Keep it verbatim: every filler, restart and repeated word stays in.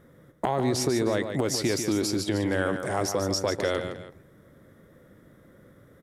obviously, like what C S Lewis is doing there, Aslan's like a